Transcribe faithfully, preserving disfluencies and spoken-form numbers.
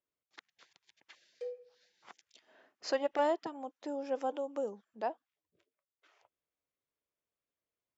Судя по этому, ты уже в аду был, да?